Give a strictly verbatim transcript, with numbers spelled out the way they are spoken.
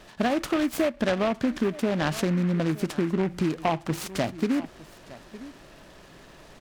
Rajčković se prvo priključuje našoj minimalističkoj grupi Opus četiri,